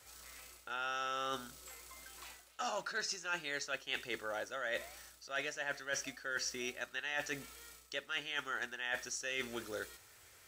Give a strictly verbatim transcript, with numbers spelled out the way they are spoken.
Um. Oh, Kirsty's not here, so I can't paperize. Alright. So I guess I have to rescue Kirsty, and then I have to get my hammer, and then I have to save Wiggler.